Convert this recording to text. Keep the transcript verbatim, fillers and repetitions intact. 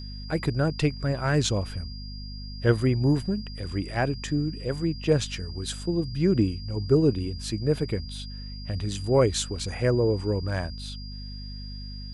I could not take my eyes off him. Every movement, every attitude, every gesture was full of beauty, nobility, and significance, and his voice was a halo of romance.